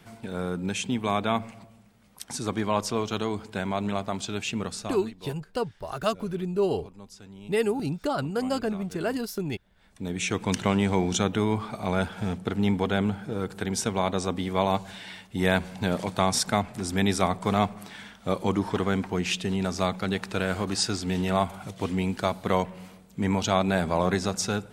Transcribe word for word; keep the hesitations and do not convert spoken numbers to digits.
Dnešní vláda se zabývala celou řadou témat, měla tam především rozsáhlý blok. ఎంత బాగా కుదిరిందో నేను ఇంకా అందంగా కనిపించేలా చేస్తుంది. Nejvyššího kontrolního úřadu, ale prvním bodem, kterým se vláda zabývala, je otázka změny zákona o důchodovém pojištění, na základě kterého by se změnila podmínka pro mimořádné valorizace.